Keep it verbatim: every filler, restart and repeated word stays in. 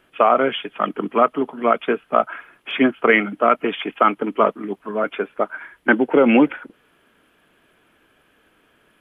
țară și s-a întâmplat lucrul acesta și în străinătate și s-a întâmplat lucrul acesta. Ne bucură mult